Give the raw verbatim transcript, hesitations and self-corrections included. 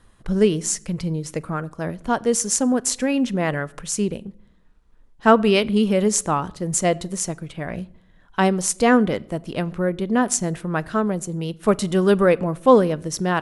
Police, continues the chronicler, thought this a somewhat strange manner of proceeding. Howbeit he hid his thought, and said to the secretary, I am astounded that the emperor did not send for my comrades and me for to deliberate more fully of this matter.